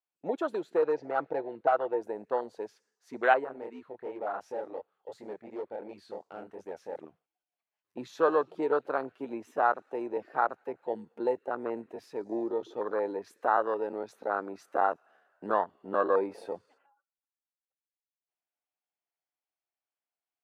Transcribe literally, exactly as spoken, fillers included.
Muchos de ustedes me han preguntado desde entonces si Brian me dijo que iba a hacerlo o si me pidió permiso antes de hacerlo. Y solo quiero tranquilizarte y dejarte completamente seguro sobre el estado de nuestra amistad. No, no lo hizo.